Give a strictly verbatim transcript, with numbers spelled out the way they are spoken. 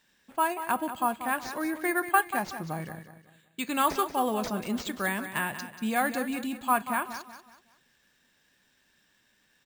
Apple Podcasts, or your favorite podcast provider. You can also follow us on Instagram at B R W D Podcast